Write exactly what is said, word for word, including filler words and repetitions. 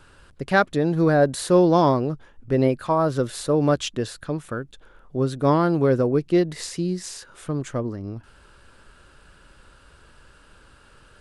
The captain, who had so long been a cause of so much discomfort, was gone where the wicked cease from troubling.